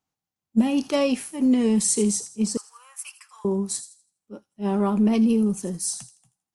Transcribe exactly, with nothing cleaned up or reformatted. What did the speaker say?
May Day for nurses is a worthy cause, but there are many others.